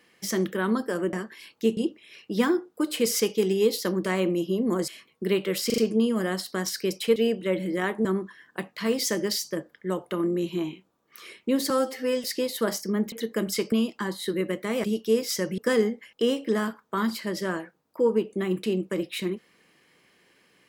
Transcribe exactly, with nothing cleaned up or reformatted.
संक्रामक अवधा क्योंकि यहाँ कुछ हिस्से के लिए समुदाय में ही मौजूद। ग्रेटर सिडनी और आसपास के क्षेत्रीय ब्रेड हजार हम अट्ठाईस अगस्त तक लॉकडाउन में हैं। न्यू साउथ वेल्स के स्वास्थ्य मंत्री कमसेक ने आज सुबह बताया कि सभी कल एक लाख पाँच हजार कोविड नाइन्टीन परीक्षण